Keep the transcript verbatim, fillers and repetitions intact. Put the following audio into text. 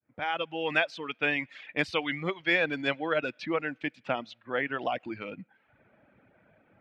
compatible and that sort of thing. And so we move in, and then we're at a two hundred fifty times greater likelihood